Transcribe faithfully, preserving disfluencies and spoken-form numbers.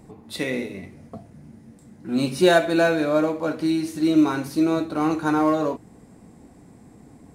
છે। નીચે આપેલા વ્યવહારો પરથી શ્રી માનસીનો ત્રણ ખાનાવાળો